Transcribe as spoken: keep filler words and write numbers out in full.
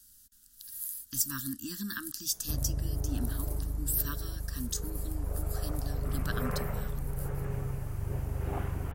Es waren ehrenamtlich Tätige, die im Hauptberuf Pfarrer, Kantoren, Buchhändler oder Beamte waren.